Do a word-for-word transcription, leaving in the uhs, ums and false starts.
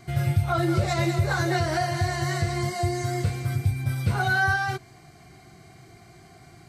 언젠가는